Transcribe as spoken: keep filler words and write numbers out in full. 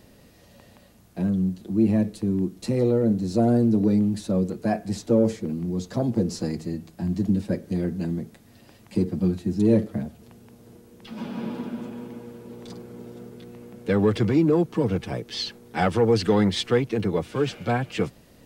And we had to tailor and design the wing so that that distortion was compensated and didn't affect the aerodynamic capability of the aircraft. There were to be no prototypes. Avro was going straight into a first batch of